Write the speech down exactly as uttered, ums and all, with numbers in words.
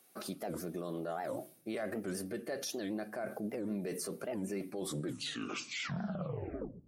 I tak wyglądają, jakby zbytecznej na karku gęby co prędzej pozbyć się.